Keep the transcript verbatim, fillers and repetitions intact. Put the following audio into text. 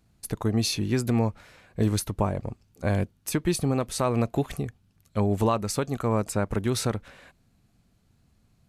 з такою місією їздимо і виступаємо. Цю пісню ми написали на кухні у Влада Сотнікова, це продюсер.